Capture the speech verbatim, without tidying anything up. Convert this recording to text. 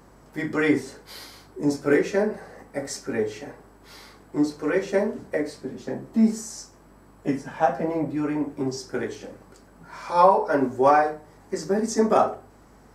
We breathe. Inspiration, expiration. Inspiration, expiration. This is happening during inspiration. How and why is very simple.